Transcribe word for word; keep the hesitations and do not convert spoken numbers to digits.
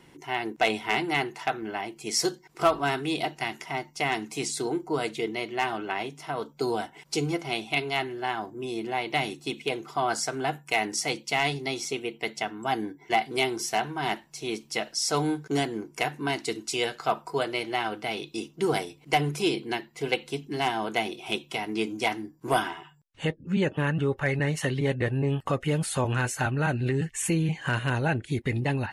ทางไปหางานทำหลายที่สุดเพราะว่ามีอัตราค่าจ้างที่สูงกว่าอยู่ในลาวหลายเท่าตัวจึงเฮ็ดให้แรงงานลาวมีรายได้ที่เพียงพอสำหรับการใช้จ่ายในชีวิตประจำวันและยังสามารถที่จะส่งเงินกลับมาจุนเจือครอบครัวในลาวได้อีกด้วยดังที่นักธุรกิจลาวได้ให้การยืนยันว่าเฮ็ดเวียกงานอยู่ภายในเฉลี่ยเดือนหนึ่งก็เพียง สองถึงห้าสิบสาม ล้านหรือ สี่ถึงห้าสิบห้า ล้านกี่เป็นดังหลาย